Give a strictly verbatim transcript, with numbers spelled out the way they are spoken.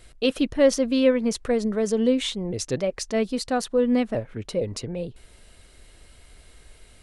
If you persevere in his present resolution, Mister Dexter Eustace will never return to me.